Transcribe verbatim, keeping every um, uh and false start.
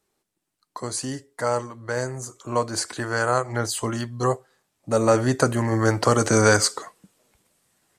Così Carl Benz lo descriverà nel suo libro "Dalla vita di un inventore tedesco".